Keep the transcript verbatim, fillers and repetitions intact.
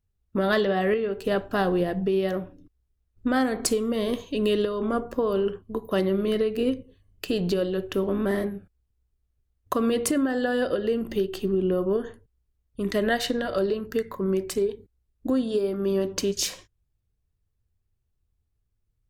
mwaka alip aryo ki apar wiye abiro. Man otimme inge lobo mapol gukwanyo mitigi ki jolo tuko man. Komiti maloyo Olimpik i wi lobo, International Olympic Committee, guyie miyo tich